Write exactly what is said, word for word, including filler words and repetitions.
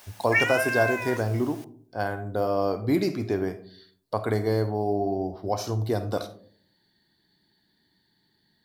कोलकाता से जा रहे थे बेंगलुरु एंड बीड़ी पीते हुए पकड़े गए वो वॉशरूम के अंदर।